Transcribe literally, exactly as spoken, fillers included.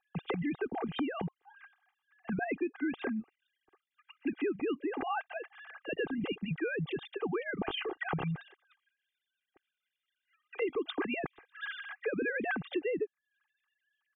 to do support heal. Am I a good person? I feel guilty a lot, but that doesn't make me good, just aware of my shortcomings. April twentieth. Governor announced today that